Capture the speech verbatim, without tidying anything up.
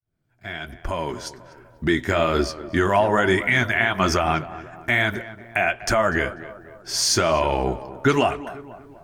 And post, because you're already in Amazon and at Target. So, good luck.